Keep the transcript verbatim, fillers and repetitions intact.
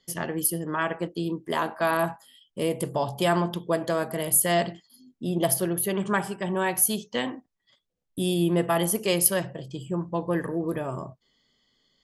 servicios de marketing, placas, eh, te posteamos, tu cuenta va a crecer, y las soluciones mágicas no existen, y me parece que eso desprestigia un poco el rubro